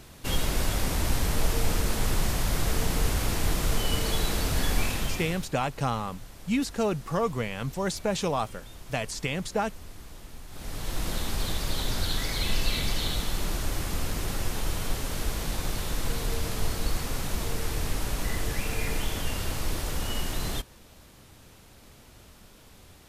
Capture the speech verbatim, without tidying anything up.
Stamps dot com. Use code PROGRAM for a special offer. That's Stamps dot com.